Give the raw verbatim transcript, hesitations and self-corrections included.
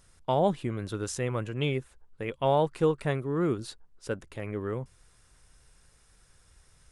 "All humans are the same underneath. They all kill kangaroos," said the kangaroo.